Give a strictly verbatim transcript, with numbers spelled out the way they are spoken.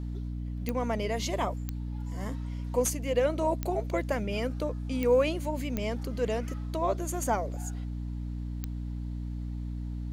de uma maneira geral, né? Considerando o comportamento e o envolvimento durante todas as aulas.